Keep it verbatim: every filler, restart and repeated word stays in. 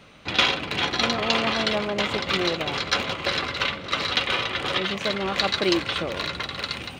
Inuuna ko naman na si Clara. Isa sa mga kapritsyo.